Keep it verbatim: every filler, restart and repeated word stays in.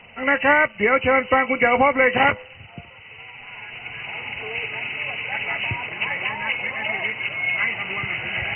นะครับเดี๋ยวเชิญฟังคุณจักรภพเลยครับ